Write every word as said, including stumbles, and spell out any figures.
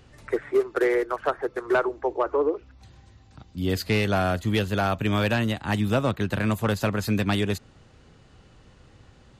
que siempre nos hace temblar un poco a todos. Y es que las lluvias de la primavera han ayudado a que el terreno forestal presente mayores